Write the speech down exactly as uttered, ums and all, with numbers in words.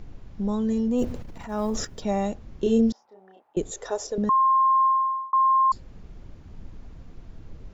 Molnylcke Health Care aims to meet its customers'